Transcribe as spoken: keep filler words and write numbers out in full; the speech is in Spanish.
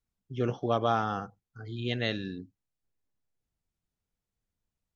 Yo lo jugaba ahí en el,